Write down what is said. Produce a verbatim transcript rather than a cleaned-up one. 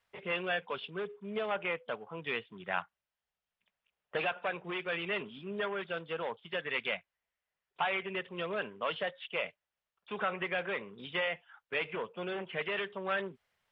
대응할 것임을 분명하게 했다고 강조했습니다. 백악관 고위관리는 익명을 전제로 기자들에게 바이든 대통령은 러시아 측에 두 강대각은 이제 외교 또는 제재를 통한